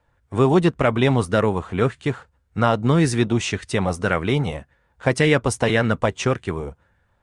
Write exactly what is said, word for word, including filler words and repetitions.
выводит проблему здоровых легких на одной из ведущих тем оздоровления, хотя я постоянно подчеркиваю,